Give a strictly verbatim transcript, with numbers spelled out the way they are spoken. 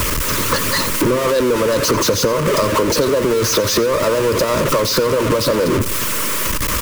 No havent nomenat successor, el Consell d'Administració ha de votar pel seu reemplaçament.